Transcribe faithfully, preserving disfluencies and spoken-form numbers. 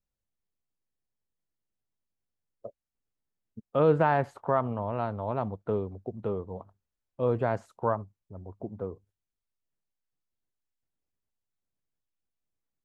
Agile Scrum nó là nó là một từ, một cụm từ không ạ? Agile Scrum là một cụm từ.